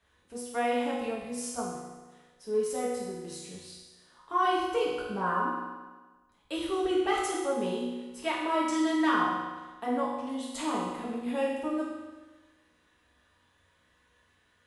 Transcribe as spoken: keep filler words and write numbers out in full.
was very heavy on his stomach, so he said to the mistress, "I think, ma'am, it will be better for me to get my dinner now and not lose time coming home from the